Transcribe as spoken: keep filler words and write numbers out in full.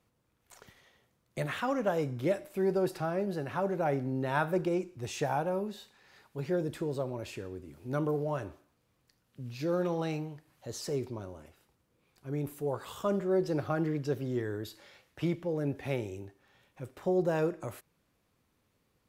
And how did I get through those times, and how did I navigate the shadows? Well, here are the tools I want to share with you. Number one, journaling has saved my life. I mean, for hundreds and hundreds of years, people in pain have pulled out a